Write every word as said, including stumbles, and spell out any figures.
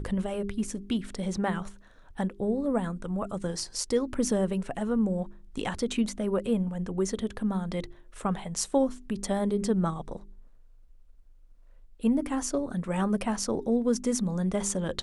convey a piece of beef to his mouth, and all around them were others, still preserving for evermore the attitudes they were in when the wizard had commanded, "From henceforth be turned into marble." In the castle and round the castle all was dismal and desolate,